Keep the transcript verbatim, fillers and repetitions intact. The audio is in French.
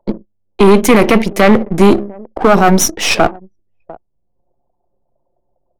et était la capitale des Khwarramshahi.